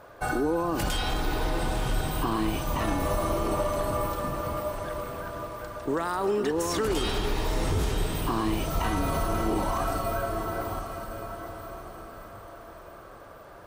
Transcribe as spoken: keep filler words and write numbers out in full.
War. I am war. Round war. three. I am war.